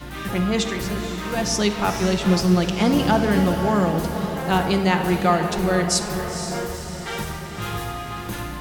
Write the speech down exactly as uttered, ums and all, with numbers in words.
In history, so the U S slave population was unlike any other in the world uh, in that regard, to where it's